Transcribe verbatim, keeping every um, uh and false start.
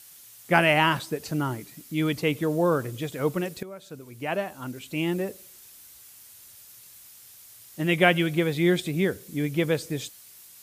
God, I ask that tonight you would take your word and just open it to us so that we get it, understand it. And that, God, you would give us ears to hear. You would give us this